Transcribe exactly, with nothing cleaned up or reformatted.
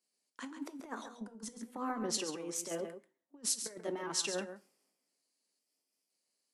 I would think that hole goes in far, Mister Raystoke, whispered the master.